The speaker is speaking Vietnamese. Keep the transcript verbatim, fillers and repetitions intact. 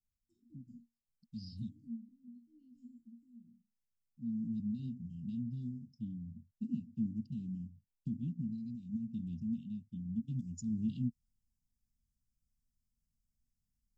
Gần đây của Đen Vâu thì tức là từ cái thời mà từ lúc mà ra cái bài Mang Tiền Về Cho Mẹ ra thì những cái bài sau đấy em